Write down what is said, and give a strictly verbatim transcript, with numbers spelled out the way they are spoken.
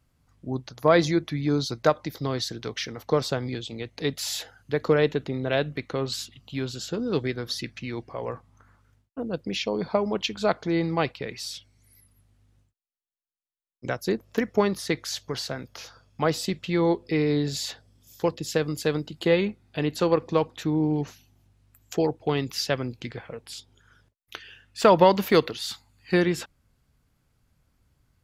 would advise you to use adaptive noise reduction. Of course I'm using it. It's decorated in red because it uses a little bit of C P U power. And let me show you how much exactly in my case. That's it, three point six percent. My C P U is forty-seven seventy K and it's overclocked to four point seven gigahertz. So about the filters, here is